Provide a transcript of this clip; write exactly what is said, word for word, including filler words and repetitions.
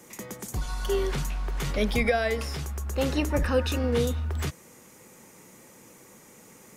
Thank you. Thank you, guys. Thank you for coaching me.